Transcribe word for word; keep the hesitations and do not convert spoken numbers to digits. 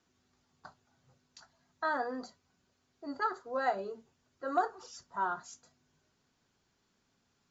And in that way the months passed.